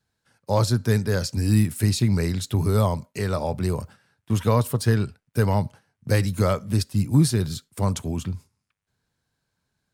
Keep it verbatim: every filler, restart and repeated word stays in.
også den der snedige phishing-mails, du hører om eller oplever. Du skal også fortælle dem om, hvad de gør, hvis de udsættes for en trussel.